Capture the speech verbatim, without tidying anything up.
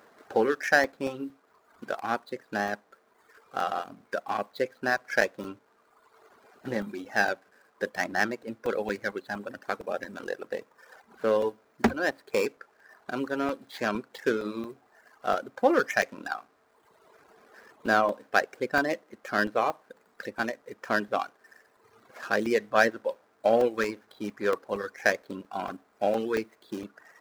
polar tracking, the object snap, uh, the object snap tracking, and then we have the dynamic input over here, which I'm going to talk about in a little bit. So I'm going to escape. I'm going to jump to uh, the polar tracking now. Now, if I click on it, it turns off. Click on it, it turns on. It's highly advisable. Always keep your polar tracking on. Always keep